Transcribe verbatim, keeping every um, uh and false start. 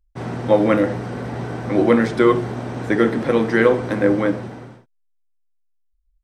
I'm a winner. And what winners do, is they go to competitive drill and they win.